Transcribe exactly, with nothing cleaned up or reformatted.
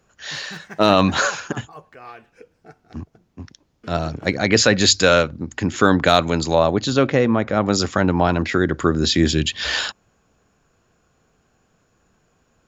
um, oh, God. uh, I, I guess I just uh, confirmed Godwin's law, which is okay. Mike Godwin's a friend of mine. I'm sure he'd approve this usage.